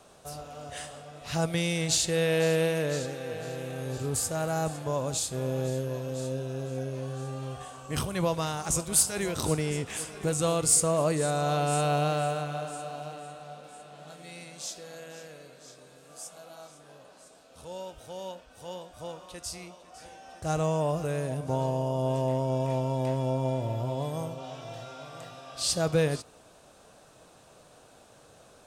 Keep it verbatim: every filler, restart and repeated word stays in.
همیشه رو سرم باشه. میخونی با من؟ اصلا دوست داری بخونی؟ بذار سایه همیشه رو سرم باشه. خوب خوب خوب خوب که چی؟ قرار ما شب